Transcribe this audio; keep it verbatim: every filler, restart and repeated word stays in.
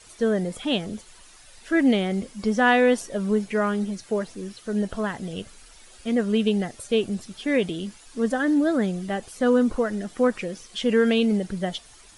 still in his hand, Ferdinand, desirous of withdrawing his forces from the Palatinate, and of leaving that state in security, was unwilling that so important a fortress should remain in the possession